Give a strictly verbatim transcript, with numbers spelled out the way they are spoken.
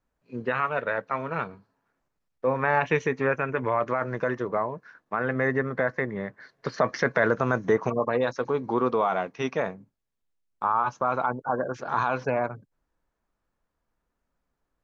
जहाँ मैं रहता हूँ ना, तो मैं ऐसी सिचुएशन से बहुत बार निकल चुका हूँ। मान ले मेरी जेब में पैसे नहीं है, तो सबसे पहले तो मैं देखूंगा भाई ऐसा कोई गुरुद्वारा है, ठीक है। आस पास अगर हर शहर